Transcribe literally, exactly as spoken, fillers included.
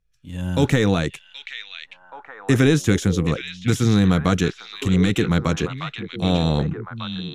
Yeah. Okay, like, if it is too expensive, like, this isn't in my budget. Can you make it my budget? Um.